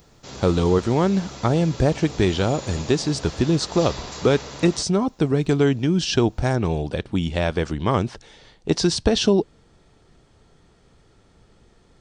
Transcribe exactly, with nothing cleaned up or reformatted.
Hello everyone, I am Patrick Beja and this is the Phyllis Club. But it's not the regular news show panel that we have every month. It's a special